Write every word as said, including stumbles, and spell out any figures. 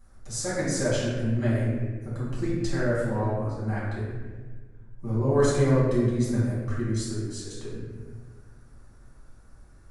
The second session in May, a complete tariff law was enacted, with a lower scale of duties than had previously existed.